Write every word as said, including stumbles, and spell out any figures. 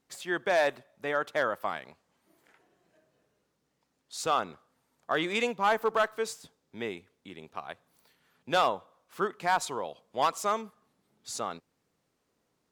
to your bed, they are terrifying. Son, are you eating pie for breakfast? Me, eating pie. No, fruit casserole. Want some? Son,